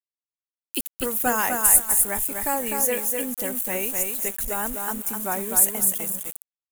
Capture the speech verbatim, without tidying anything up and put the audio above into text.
It provides a graphical user interface to the Clam antivirus engine.